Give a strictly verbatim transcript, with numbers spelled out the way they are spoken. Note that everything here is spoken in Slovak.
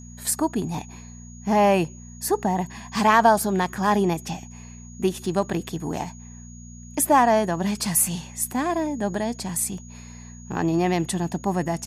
V skupine. Hej, super, hrával som na klarinete. Dychtivo prikyvuje. Staré dobré časy, staré dobré časy. Ani neviem, čo na to povedať.